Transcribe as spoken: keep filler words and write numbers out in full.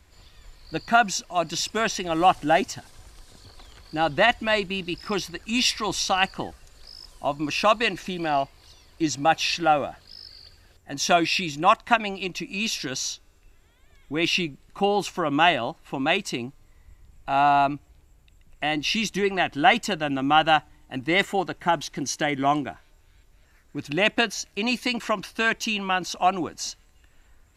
the cubs are dispersing a lot later. Now that may be because the estrous cycle of Mashobian female is much slower. And so she's not coming into estrus where she calls for a male for mating. Um, and she's doing that later than the mother, and therefore the cubs can stay longer. With leopards, anything from thirteen months onwards,